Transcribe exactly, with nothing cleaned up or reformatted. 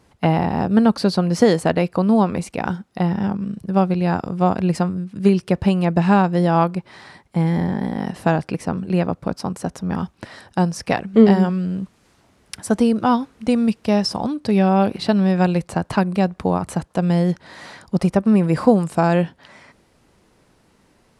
Eh, men också som du säger, så här, det ekonomiska. Eh, vad vill jag, vad, liksom, vilka pengar behöver jag eh, för att liksom, leva på ett sånt sätt som jag önskar. Mm. Eh, så att det, ja, det är mycket sånt. Och jag känner mig väldigt så här, taggad på att sätta mig och titta på min vision för